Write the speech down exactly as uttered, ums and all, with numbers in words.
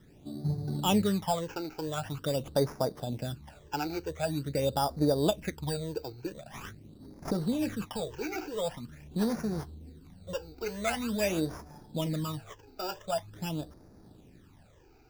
I'm Dean Collinson from NASA's Goddard Space Flight Center, and I'm here to tell you today about the electric wind of Venus. So Venus is cool. Venus is awesome. Venus is, in many ways, one of the most Earth-like planets